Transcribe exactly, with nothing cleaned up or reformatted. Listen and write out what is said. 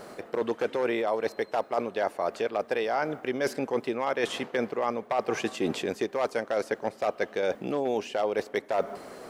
Producătorii au respectat planul de afaceri la trei ani, primesc în continuare și pentru anul patru și cinci. În situația în care se constată că nu și-au respectat